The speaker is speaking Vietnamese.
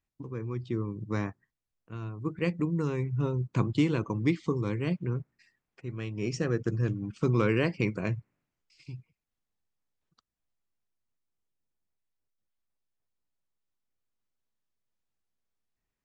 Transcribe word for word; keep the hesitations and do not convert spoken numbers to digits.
bảo vệ môi trường và ờ, vứt rác đúng nơi hơn, thậm chí là còn biết phân loại rác nữa. Thì mày nghĩ sao về tình hình phân loại rác hiện tại?